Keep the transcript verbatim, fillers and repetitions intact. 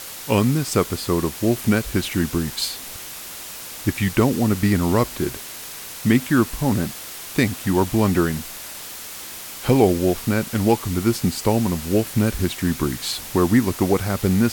On this episode of WolfNet History Briefs, if you don't want to be interrupted, make your opponent think you are blundering. Hello WolfNet, and welcome to this installment of WolfNet History Briefs, where we look at what happened this